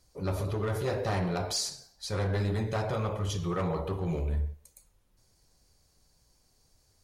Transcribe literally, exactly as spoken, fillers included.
la fotografia timelapse sarebbe diventata una procedura molto comune.